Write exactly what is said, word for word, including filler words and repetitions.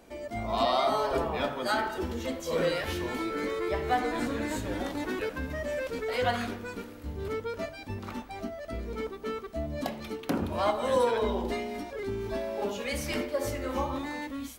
Ah, bien pointé. Là, t'es obligé de tirer. Il n'y a pas d'autre solution. Allez, Rally. Bravo. Bon, je vais essayer de casser devant pour que tu puisses